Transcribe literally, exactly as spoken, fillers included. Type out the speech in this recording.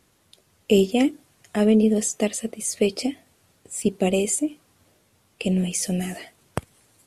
Ella ha venido a estar satisfecha si parece que no hizo nada.